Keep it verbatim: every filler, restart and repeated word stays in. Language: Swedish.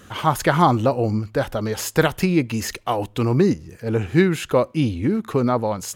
ska handla om detta med strategisk autonomi. Eller hur ska E U kunna vara en